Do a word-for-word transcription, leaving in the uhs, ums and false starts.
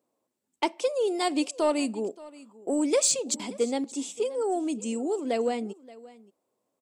Akken yenna Victor Hugo, ulac iǧehden am tikti iwumi d-yewweḍ lawan-is.